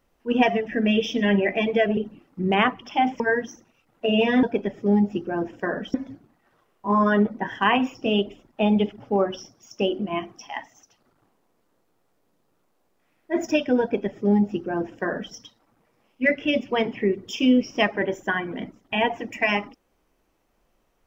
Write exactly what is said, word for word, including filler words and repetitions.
We have information on your N W MAP test scores, and look at the fluency growth first on the high stakes end of course state math test. Let's take a look at the fluency growth first. Your kids went through two separate assignments, add, subtract,